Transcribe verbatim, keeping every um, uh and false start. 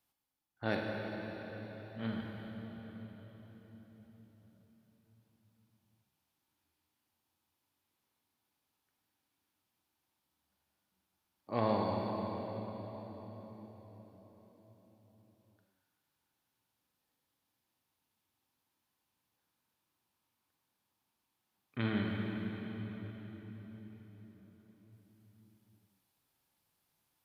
はい。うん。ああ、うん。